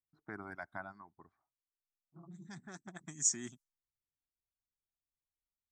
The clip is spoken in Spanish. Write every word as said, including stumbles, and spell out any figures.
pero de la cara no, por favor. Sí.